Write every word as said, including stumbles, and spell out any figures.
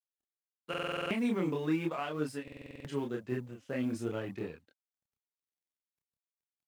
I can't even believe I was the individual that did the things that I did.